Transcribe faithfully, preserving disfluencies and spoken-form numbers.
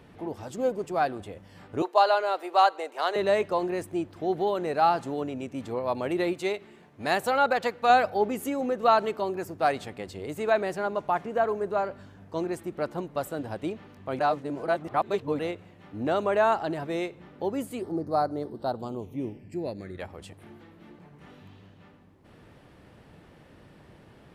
હજુ એ ગૂંચવાયેલું છે. રૂપાલાના વિવાદને ધ્યાને લઈ કોંગ્રેસની થોભો અને રાહ જોવાની નીતિ જોવા મળી રહી છે. મહેસાણા બેઠક પર ઓબીસી ઉમેદવારને કોંગ્રેસ ઉતારી શકે છે. એ સિવાય મહેસાણામાં પાટીદાર ઉમેદવાર કોંગ્રેસની પ્રથમ પસંદ હતી, પણ ન મળ્યા અને હવે ઓબીસી ઉમેદવારને ઉતારવાનો વ્યૂહ જોવા મળી રહ્યો છે.